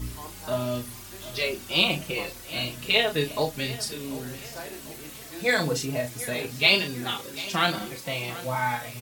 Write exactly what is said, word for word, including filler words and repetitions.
of Jake and Kev, and Kev is open to hearing what she has to say, gaining the knowledge, trying to understand why